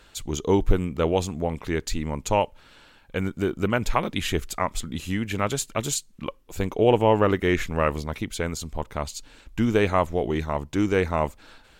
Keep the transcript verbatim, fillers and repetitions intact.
was open. There wasn't one clear team on top. And the the mentality shift's absolutely huge. And I just I just think all of our relegation rivals, and I keep saying this in podcasts, do they have what we have? Do they have